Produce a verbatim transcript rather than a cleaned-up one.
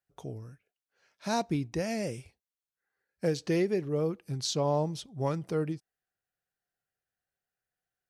chord. Happy day. As David wrote in Psalms one thirty-three,